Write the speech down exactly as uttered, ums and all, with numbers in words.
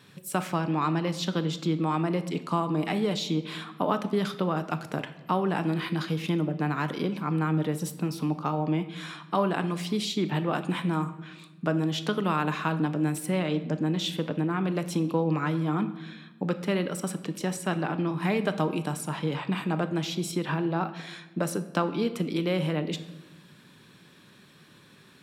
سفر، معاملات شغل جديد، معاملات إقامة، أي شيء أوقات بياخدوا وقت أكتر، أو لأنه نحن خايفين وبدنا نعرقل عم نعمل ريزيستنس ومقاومة، أو لأنه في شيء بهالوقت نحن بدنا نشتغلوا على حالنا، بدنا نساعد، بدنا نشفي، بدنا نعمل letting go معين، وبالتالي القصص بتتيسر لأنه هيدا توقيتها الصحيح. نحن بدنا شيء يصير هلأ، بس التوقيت الإلهي للإشتغال